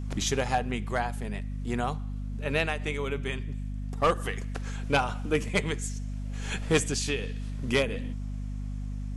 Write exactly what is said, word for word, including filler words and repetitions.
You should have had me graph in it, you know? And then I think it would have been perfect. Nah, the game is, it's the shit. Get it.